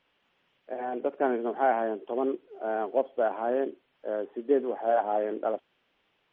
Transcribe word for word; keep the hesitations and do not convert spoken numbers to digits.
dadkan waxay ahaayeen toban qof bay ahaayeen sideed waxay ahaayeen dhalashada